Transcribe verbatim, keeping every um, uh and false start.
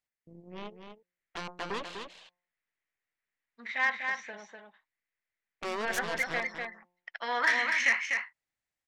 مش عارفة الصراحة. جربت كده والله.